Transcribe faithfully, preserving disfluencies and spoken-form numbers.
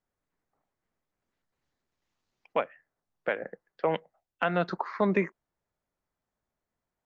Ué, espera. Então, ah não, estou confundindo.